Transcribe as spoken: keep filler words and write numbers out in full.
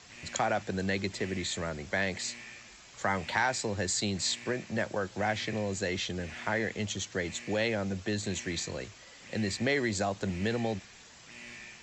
It's caught up in the negativity surrounding banks. Crown Castle has seen Sprint network rationalization and higher interest rates weigh on the business recently, and this may result in minimal